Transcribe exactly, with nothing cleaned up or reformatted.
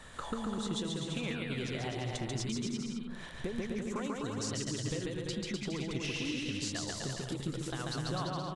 Cole's his own hair he has added to his music. Benjamin Franklin said it was better to teach a boy to shave himself than to give him a thousand dollars.